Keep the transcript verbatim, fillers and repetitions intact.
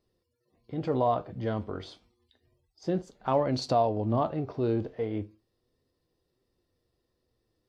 Interlock jumpers. Since our install will not include a